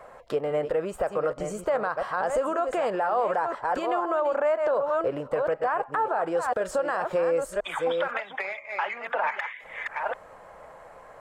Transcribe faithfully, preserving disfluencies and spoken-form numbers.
quien en entrevista con Notisistema aseguró que en la obra tiene un nuevo reto, el interpretar a varios personajes. Y justamente hay un track